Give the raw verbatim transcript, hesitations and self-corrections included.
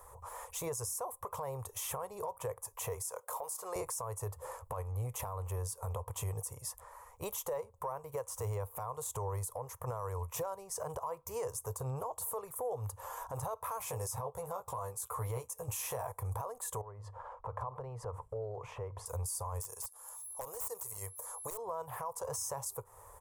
She is a self-proclaimed shiny object chaser, constantly excited by new challenges and opportunities. Each day, Brandy gets to hear founder stories, entrepreneurial journeys, and ideas that are not fully formed, and her passion is helping her clients create and share compelling stories for companies of all shapes and sizes. On this interview, we'll learn how to assess for